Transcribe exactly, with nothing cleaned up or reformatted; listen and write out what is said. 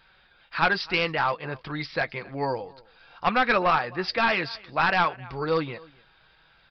How to stand out in a three second world. I'm not going to lie, this guy is flat out brilliant.